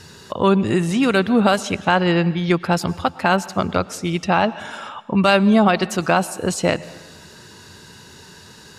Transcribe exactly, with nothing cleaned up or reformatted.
Und sie oder du hörst hier gerade den Videocast und Podcast von Docs Digital. Und bei mir heute zu Gast ist Herr